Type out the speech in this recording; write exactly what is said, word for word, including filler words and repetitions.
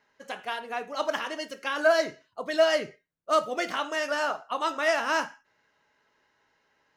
จะจัดการยังไงคุณเอาปัญหานี้ไปจัดการเลยเอาไปเลยเออผมไม่ทำแม่งแล้วเอามั่งไหมอะฮะ